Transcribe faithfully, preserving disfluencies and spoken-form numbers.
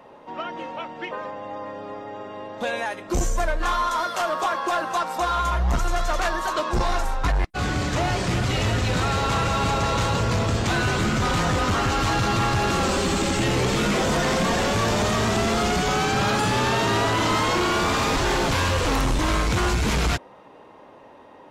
Pulling out the coupe for the law, dans le parc, toi le parc froid, passe dans ta belle, ça te brosse. Hey, Virginia,